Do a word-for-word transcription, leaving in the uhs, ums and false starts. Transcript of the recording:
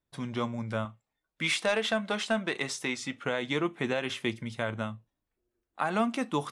اونجا موندم. بیشترشم داشتم به استیسی پراگر و پدرش فکر میکردم. الان که دختر